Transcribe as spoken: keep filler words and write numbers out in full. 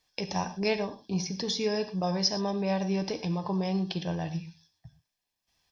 Eta, gero, instituzioek babesa eman behar diote emakumeen kirolari.